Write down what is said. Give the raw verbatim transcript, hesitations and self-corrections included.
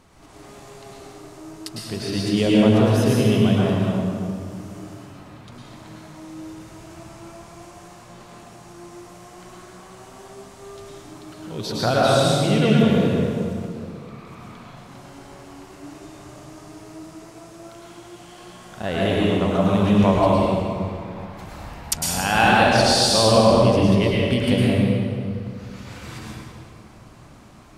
Pensei que ia acontecer, mas não. Os caras sumiram, velho. Aí, vou dar um caminho de pau aqui. Ah, só, ele é pica, né?